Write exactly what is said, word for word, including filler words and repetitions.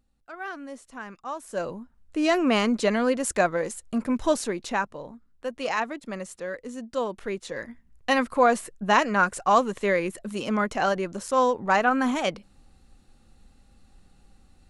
Around this time also, the young man generally discovers in compulsory chapel that the average minister is a dull preacher. And of course, that knocks all the theories of the immortality of the soul right on the head.